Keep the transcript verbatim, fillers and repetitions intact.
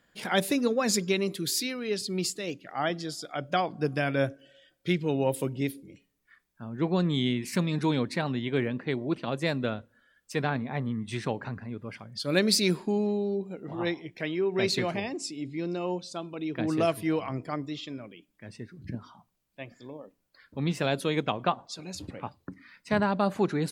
I think once I get into serious mistake, I just doubt that, that uh, people will forgive me. 啊，如果你生命中有这样的一个人，可以无条件的接纳你、爱你，你举手看看有多少人。So let me see who wow. Can you raise your hands if you know somebody who loves you unconditionally? 感谢主，真好。Thanks the Lord. 我们一起来做一个祷告。So let's pray. 好，亲爱的阿爸父主耶稣。